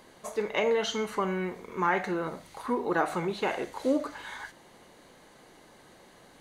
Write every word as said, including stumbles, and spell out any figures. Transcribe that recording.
Aus dem Englischen von Michael Krug oder von Michael Krug.